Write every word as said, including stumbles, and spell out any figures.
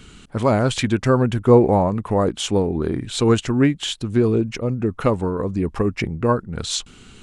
At last he determined to go on quite slowly, so as to reach the village under cover of the approaching darkness.